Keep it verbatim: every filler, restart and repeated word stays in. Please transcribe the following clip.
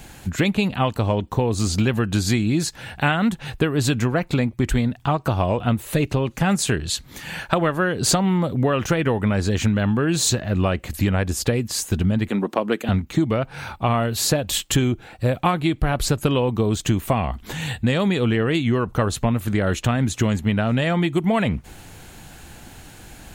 Drinking alcohol causes liver disease, and there is a direct link between alcohol and fatal cancers. However, some World Trade Organization members, like the United States, the Dominican Republic and Cuba, are set to uh, argue perhaps that the law goes too far. Naomi O'Leary, Europe correspondent for the Irish Times, joins me now. Naomi, good morning.